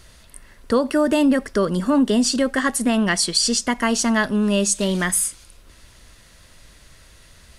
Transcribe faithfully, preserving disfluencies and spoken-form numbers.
東京電力と日本原子力発電が出資した会社が運営しています。